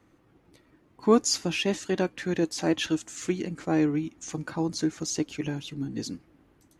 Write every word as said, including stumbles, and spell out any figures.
Kurz war Chefredakteur der Zeitschrift "Free Enquiry" vom Council for Secular Humanism.